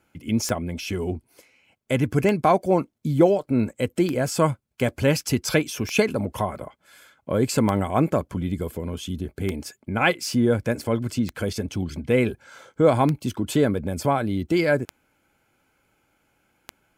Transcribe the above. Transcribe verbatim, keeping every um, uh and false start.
et indsamlingsshow. Er det på den baggrund i orden, at D R så gav plads til tre socialdemokrater, og ikke så mange andre politikere, for nu at sige det pænt? Nej, siger Dansk Folkepartis Kristian Thulesen Dahl. Hør ham diskutere med den ansvarlige D R.